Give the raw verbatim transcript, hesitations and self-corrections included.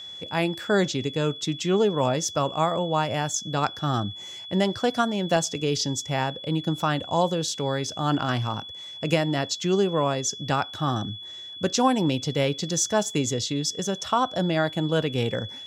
I encourage you to go to Julie Roys, spelled R O Y S dot com, and then click on the Investigations tab, and you can find all those stories on I hop. Again, that's Julie Roys dot com. But joining me today to discuss these issues is a top American litigator,